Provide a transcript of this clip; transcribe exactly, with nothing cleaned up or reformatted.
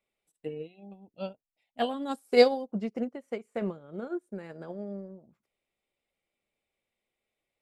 Nasceu hã, ela nasceu de trinta e seis semanas, né, não